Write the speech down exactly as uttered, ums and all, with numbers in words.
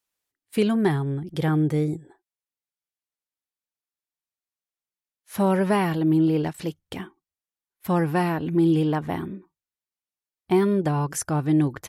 Philomène Grandin. Farväl min lilla flicka, farväl min lilla vän. En dag ska vi nog